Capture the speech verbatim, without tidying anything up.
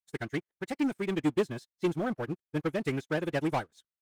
the country, protecting the freedom to do business seems more important than preventing the spread of a deadly virus.